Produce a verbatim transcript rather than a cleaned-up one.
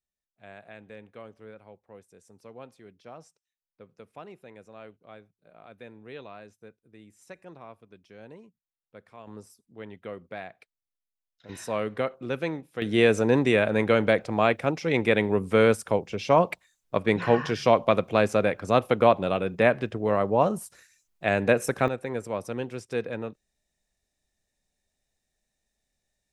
uh, and then going through that whole process. And so once you adjust, the, the funny thing is, and I, I, I then realized that the second half of the journey becomes when you go back. And so go, living for years in India and then going back to my country and getting reverse culture shock of being culture shocked by the place I'd at, because I'd forgotten it. I'd adapted to where I was. And that's the kind of thing as well. So I'm interested in